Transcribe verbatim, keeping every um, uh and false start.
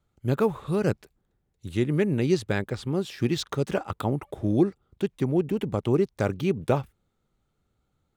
مےٚ گوٚو حٲرت ییٚلہ مےٚ نٔیس بینکس منٛز شُرس خٲطرٕ اکاونٹ کھول تہٕ تمو دیُت بطور ترغیب دہَ